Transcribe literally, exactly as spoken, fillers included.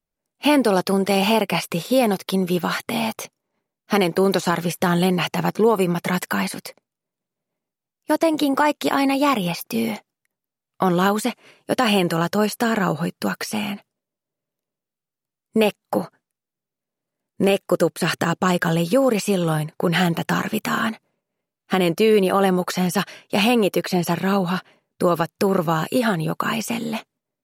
Hentola tuntee herkästi hienotkin vivahteet. Hänen tuntosarvistaan lennähtävät luovimmat ratkaisut. Jotenkin kaikki aina järjestyy, on lause, jota Hentola toistaa rauhoittuakseen. Nekku. Nekku tupsahtaa paikalle juuri silloin, kun häntä tarvitaan. Hänen tyyni olemuksensa ja hengityksensä rauha tuovat turvaa ihan jokaiselle.